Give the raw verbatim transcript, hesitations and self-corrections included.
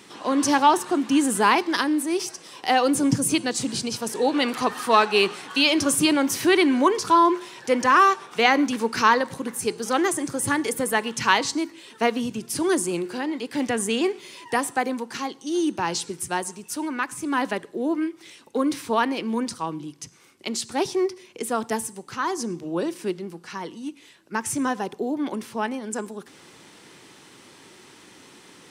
Und heraus kommt diese Seitenansicht. Äh, uns interessiert natürlich nicht, was oben im Kopf vorgeht. Wir interessieren uns für den Mundraum, denn da werden die Vokale produziert. Besonders interessant ist der Sagittalschnitt, weil wir hier die Zunge sehen können. Und ihr könnt da sehen, dass bei dem Vokal I beispielsweise die Zunge maximal weit oben und vorne im Mundraum liegt. Entsprechend ist auch das Vokalsymbol für den Vokal I maximal weit oben und vorne in unserem Vokal.